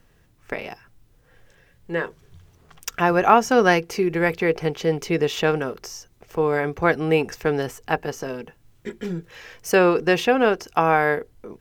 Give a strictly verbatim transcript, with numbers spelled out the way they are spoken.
Freya. Now, I would also like to direct your attention to the show notes for important links from this episode. So the show notes are